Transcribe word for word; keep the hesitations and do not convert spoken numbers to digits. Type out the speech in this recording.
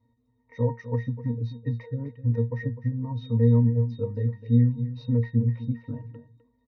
George Washington is interred in the Washington Mausoleum at the Lakeview Cemetery in Cleveland.